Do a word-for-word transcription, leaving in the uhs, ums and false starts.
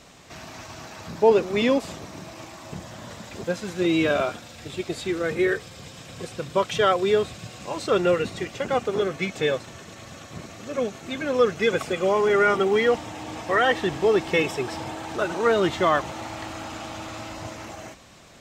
Bullet wheels. This is the, uh, as you can see right here, it's the buckshot wheels. Also notice too, check out the little details. Little, even the little divots that go all the way around the wheel are actually bullet casings. Look really sharp.